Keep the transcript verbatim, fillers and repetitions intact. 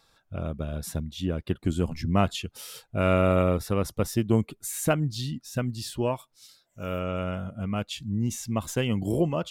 euh, bah, samedi à quelques heures du match. Euh, ça va se passer donc samedi, samedi soir. Euh, un match Nice-Marseille, un gros match